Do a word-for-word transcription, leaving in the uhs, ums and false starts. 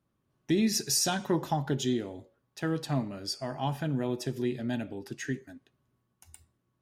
These sacrococcygeal teratomas are often relatively amenable to treatment.